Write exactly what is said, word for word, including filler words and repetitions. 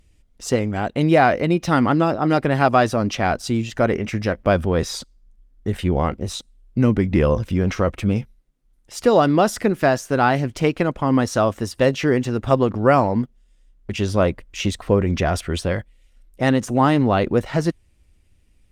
saying that. And yeah, anytime, I'm not I'm not going to have eyes on chat, so you just got to interject by voice if you want. It's no big deal if you interrupt me. Still, I must confess that I have taken upon myself this venture into the public realm, which is like, she's quoting Jaspers there, and its limelight with hesitation.